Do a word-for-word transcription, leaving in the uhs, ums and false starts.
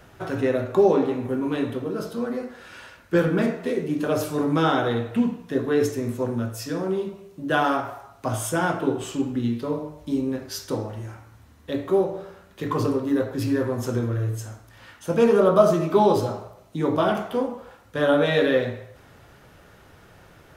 che raccoglie in quel momento quella storia, permette di trasformare tutte queste informazioni da passato subito in storia. Ecco che cosa vuol dire acquisire consapevolezza. Sapere dalla base di cosa io parto per avere